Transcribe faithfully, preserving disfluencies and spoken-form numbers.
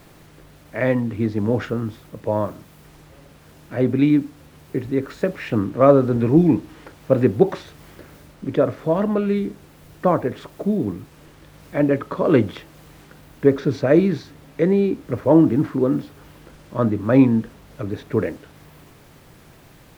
and his emotions upon. I believe it's the exception rather than the rule for the books which are formally taught at school and at college to exercise any profound influence on the mind of the student.